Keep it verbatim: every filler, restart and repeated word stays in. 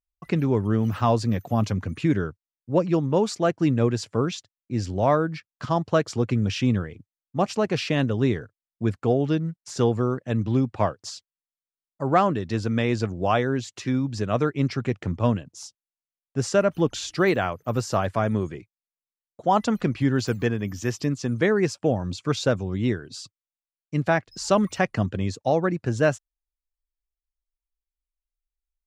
walk into a room housing a quantum computer, what you'll most likely notice first is large, complex-looking machinery, much like a chandelier, with golden, silver, and blue parts. Around it is a maze of wires, tubes, and other intricate components. The setup looks straight out of a sci-fi movie. Quantum computers have been in existence in various forms for several years. In fact, some tech companies already possess